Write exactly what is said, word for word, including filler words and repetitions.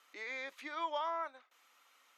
If you wanna